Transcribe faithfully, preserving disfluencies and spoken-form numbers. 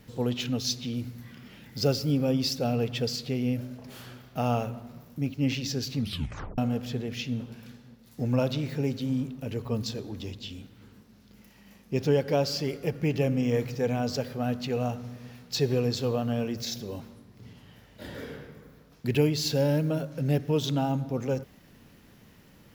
společností zaznívají stále častěji a my kněží se s tím setkáme především u mladých lidí a dokonce u dětí. Je to jakási epidemie, která zachvátila civilizované lidstvo. Kdo jsem, nepoznám podle